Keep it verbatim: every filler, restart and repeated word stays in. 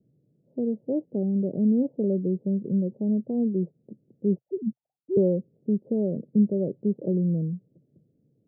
For the first time, the annual celebrations in the Chinatown district will feature an interactive element.